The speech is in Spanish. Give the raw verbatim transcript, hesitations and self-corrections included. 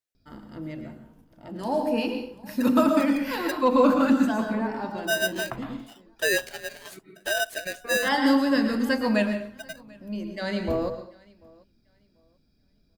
Ah, mierda. Ah, no, ¿qué? ¿Cómo está fuera aparte? Ah, no, pues a mí me gusta comer. Ni- No, ni modo.